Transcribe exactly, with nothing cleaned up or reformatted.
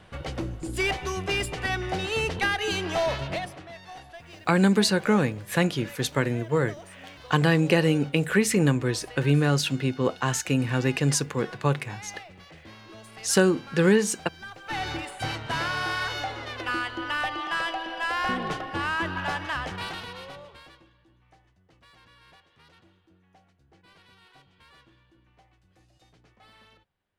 Our numbers are growing, thank you for spreading the word. And I'm getting increasing numbers of emails from people asking how they can support the podcast. So there is a